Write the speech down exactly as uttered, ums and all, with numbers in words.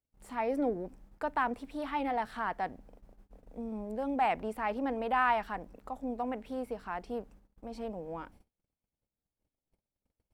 ไซส์หนูก็ตามที่พี่ให้นั่นแหละค่ะแต่เรื่องแบบดีไซน์ที่มันไม่ได้อะค่ะก็คงต้องเป็นพี่สิคะที่ไม่ใช่หนูอะ